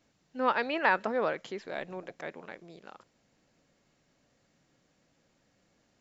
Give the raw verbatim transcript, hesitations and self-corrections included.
no I mean like I'm talking about the case where I know the guy don't like me lah